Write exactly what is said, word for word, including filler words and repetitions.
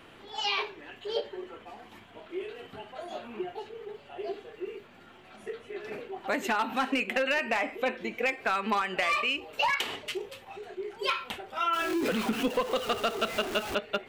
पजामा निकल रहा, डायपर दिख रहा। Come on daddy.